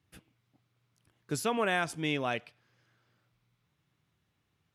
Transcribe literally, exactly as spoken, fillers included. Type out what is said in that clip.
Because someone asked me, like,